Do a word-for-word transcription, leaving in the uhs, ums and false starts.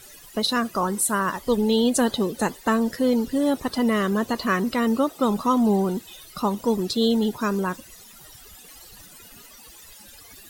ประชากรศาสตร์กลุ่มนี้จะถูกจัดตั้งขึ้นเพื่อพัฒนามาตรฐานการรวบรวมข้อมูลของกลุ่มที่มีความหลาก